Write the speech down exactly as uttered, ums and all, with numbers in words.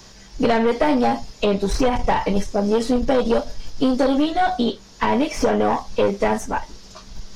Gran Bretaña, entusiasta en expandir su imperio, intervino y anexionó el Transvaal.